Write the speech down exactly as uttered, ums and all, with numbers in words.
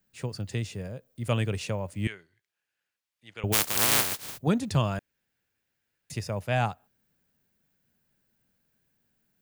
shorts and a t-shirt, you've only got to show off you. You've got to work on you. Wintertime, yourself out.